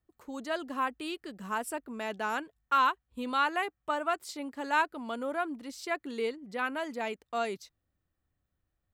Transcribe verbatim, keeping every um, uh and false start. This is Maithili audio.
खूजल घाटीक घासक मैदान आ हिमालय पर्वत शृंखलाक मनोरम दृश्यक लेल जानल जाइत अछि।